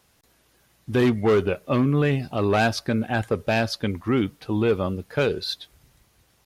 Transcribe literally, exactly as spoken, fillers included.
They were the only Alaskan Athabascan group to live on the coast.